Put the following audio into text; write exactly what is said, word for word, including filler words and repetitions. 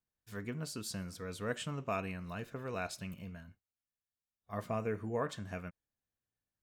the forgiveness of sins, the resurrection of the body, and life everlasting. Amen. Our Father, who art in heaven,